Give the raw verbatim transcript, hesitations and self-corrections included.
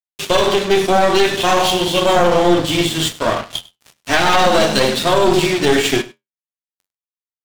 spoken before the apostles of our Lord Jesus Christ, how that they told you there should